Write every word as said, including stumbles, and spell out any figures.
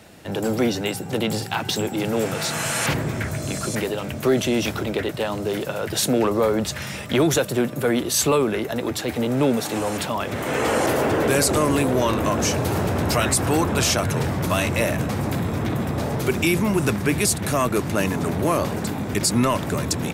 And the reason is that it is absolutely enormous. You couldn't get it under bridges, you couldn't get it down the, uh, the smaller roads. You also have to do it very slowly, and it would take an enormously long time. There's only one option: transport the shuttle by air. But even with the biggest cargo plane in the world, it's not going to be